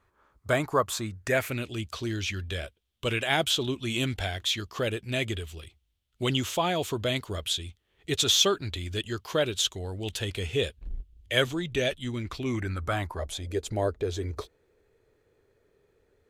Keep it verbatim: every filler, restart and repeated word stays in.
Bankruptcy definitely clears your debt, but it absolutely impacts your credit negatively. When you file for bankruptcy, it's a certainty that your credit score will take a hit. Every debt you include in the bankruptcy gets marked as included.